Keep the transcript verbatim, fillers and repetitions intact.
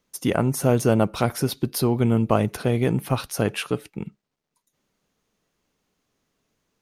die Anzahl seiner praxisbezogenen Beiträge in Fachzeitschriften.